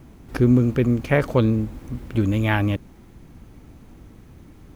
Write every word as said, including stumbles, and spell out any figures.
คือมึงเป็นแค่คนอยู่ในงานไง